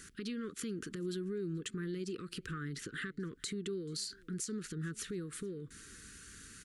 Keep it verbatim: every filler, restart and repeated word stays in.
I do not think that there was a room which my lady occupied that had not two doors, and some of them had three or four.